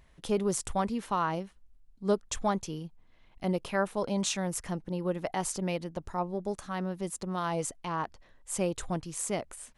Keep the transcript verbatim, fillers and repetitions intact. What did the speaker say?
The kid was twenty-five, looked twenty, and a careful insurance company would have estimated the probable time of his demise at, say, twenty-six.